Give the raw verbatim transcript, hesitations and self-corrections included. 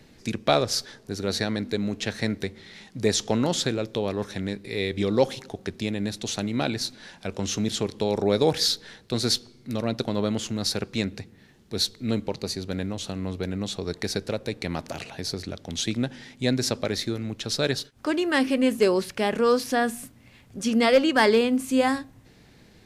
extirpadas. Desgraciadamente mucha gente desconoce el alto valor eh, biológico que tienen estos animales al consumir sobre todo roedores. Entonces, normalmente cuando vemos una serpiente, pues no importa si es venenosa o no es venenosa o de qué se trata, hay que matarla. Esa es la consigna y han desaparecido en muchas áreas. Con imágenes de Oscar Rosas, Ginarelli Valencia,